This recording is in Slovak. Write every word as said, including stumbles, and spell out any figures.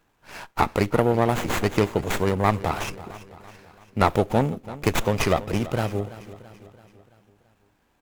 a pripravovala si svetielko vo svojom lampášiku. Napokon, keď skončila prípravu,